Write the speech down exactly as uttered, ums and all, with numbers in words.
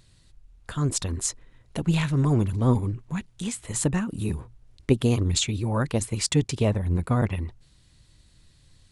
"Constance, that we have a moment alone. What is this about you?" began Mister York as they stood together in the garden.